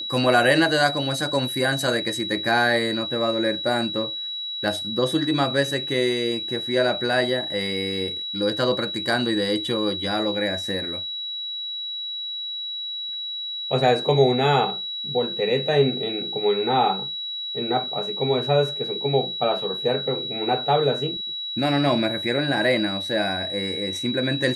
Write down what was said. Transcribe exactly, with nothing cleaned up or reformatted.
Como la arena te da como esa confianza de que si te cae no te va a doler tanto. Las dos últimas veces que, que fui a la playa eh, lo he estado practicando y de hecho ya logré hacerlo. O sea, es como una voltereta en, en como en una, en una, así como esas que son como para surfear, pero como una tabla así. No, no, no, me refiero en la arena, o sea, eh, eh, simplemente